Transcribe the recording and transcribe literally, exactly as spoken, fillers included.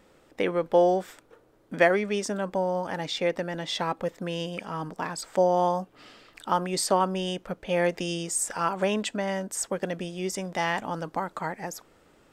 They were both very reasonable, and I shared them in a shop with me um, last fall. Um, you saw me prepare these uh, arrangements. We're going to be using that on the bar cart as